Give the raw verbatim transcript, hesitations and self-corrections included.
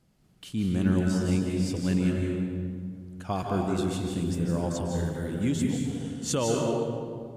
Key minerals, zinc, selenium, copper, these are some things that are also very, very useful. So